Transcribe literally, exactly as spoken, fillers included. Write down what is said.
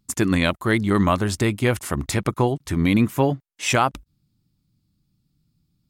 Instantly upgrade your Mother's Day gift from typical to meaningful. Shop